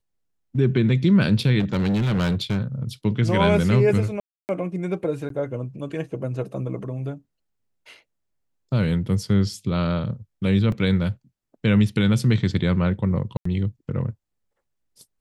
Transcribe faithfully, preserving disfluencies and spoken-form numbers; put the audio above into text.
Depende de qué mancha y el tamaño de la mancha. Supongo que es No, grande, sí, ¿no? ese es Pero una marrón quinientos para hacer caca. No, no tienes que pensar tanto en la pregunta. está bien, entonces la, la misma prenda. Pero mis prendas envejecerían mal cuando conmigo, pero bueno.